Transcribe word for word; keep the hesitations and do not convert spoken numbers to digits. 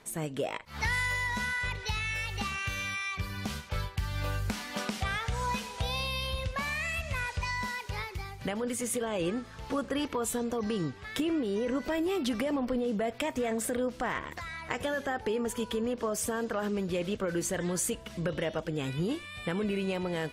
saga. Namun di sisi lain, putri Posan Tobing, Kimi, rupanya juga mempunyai bakat yang serupa. Akan tetapi meski kini Posan telah menjadi produser musik beberapa penyanyi, namun dirinya mengaku